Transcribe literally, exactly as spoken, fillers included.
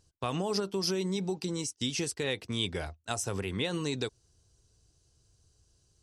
Поможет уже не букинистическая книга, а современный документ.